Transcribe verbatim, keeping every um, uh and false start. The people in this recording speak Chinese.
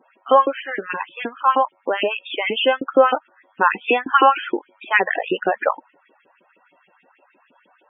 沟氏马先蒿为玄参科马先蒿属下的一个种。